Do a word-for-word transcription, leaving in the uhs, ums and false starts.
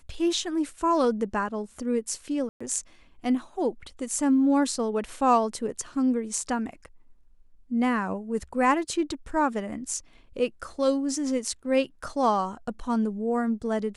patiently followed the battle through its feelers and hoped that some morsel would fall to its hungry stomach. Now, with gratitude to Providence, it closes its great claw upon the warm-blooded